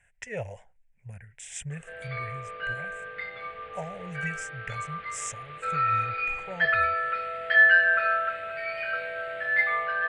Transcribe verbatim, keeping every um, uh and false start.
Still, muttered Smith under his breath, all this doesn't solve the real problem.